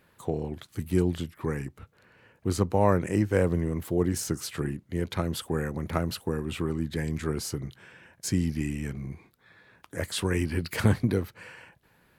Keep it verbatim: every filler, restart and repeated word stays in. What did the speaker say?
called The Gilded Grape. It was a bar on eighth Avenue and forty-sixth Street near Times Square when Times Square was really dangerous and seedy and X-rated kind of.